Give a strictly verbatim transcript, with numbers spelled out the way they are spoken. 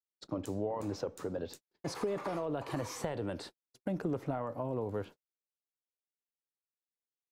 It's going to warm this up for a minute. Scrape on all that kind of sediment. Sprinkle the flour all over it.